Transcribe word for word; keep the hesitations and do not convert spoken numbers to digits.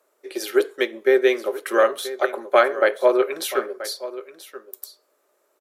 Music is rhythmic beating of drums accompanied by other instruments.